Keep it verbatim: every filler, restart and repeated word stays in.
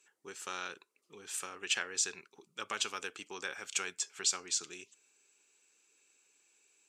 with uh with uh, Rich Harris and a bunch of other people that have joined Vercel recently.